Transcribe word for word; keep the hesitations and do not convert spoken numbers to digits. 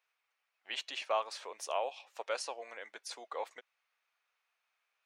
Wichtig war es für uns auch, Verbesserungen in Bezug auf